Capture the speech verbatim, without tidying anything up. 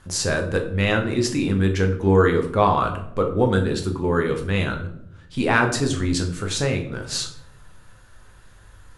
said that man is the image and glory of God, but woman is the glory of man, he adds his reason for saying this.